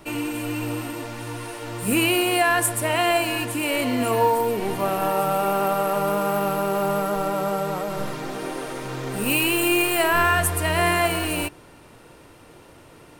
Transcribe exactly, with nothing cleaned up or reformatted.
He has taken over. He has taken